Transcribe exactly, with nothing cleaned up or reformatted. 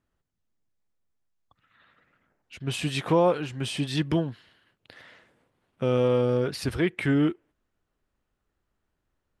Je me suis dit quoi? Je me suis dit, bon, euh, c'est vrai que